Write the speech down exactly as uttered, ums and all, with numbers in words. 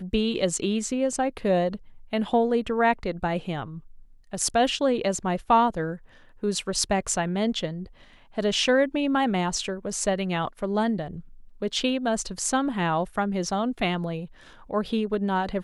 be as easy as I could and wholly directed by him, especially as my father, whose respects I mentioned, had assured me my master was setting out for London, which he must have somehow from his own family, or he would not have